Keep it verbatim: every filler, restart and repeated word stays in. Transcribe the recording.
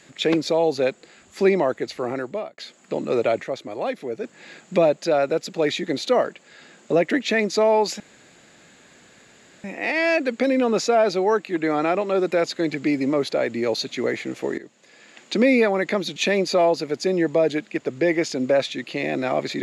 chainsaws at flea markets for a hundred bucks. Don't know that I'd trust my life with it, but uh, that's a place you can start. Electric chainsaws, and depending on the size of work you're doing, I don't know that that's going to be the most ideal situation for you. To me, when it comes to chainsaws, if it's in your budget, get the biggest and best you can. Now, obviously,